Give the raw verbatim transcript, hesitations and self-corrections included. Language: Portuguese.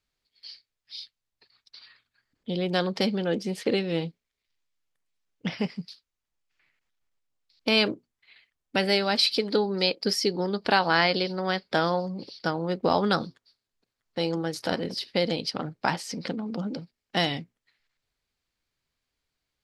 Ele ainda não terminou de escrever. É, mas aí eu acho que do, me- do segundo pra lá ele não é tão, tão igual, não. Tem uma história diferente, uma parte assim que não abordou. É.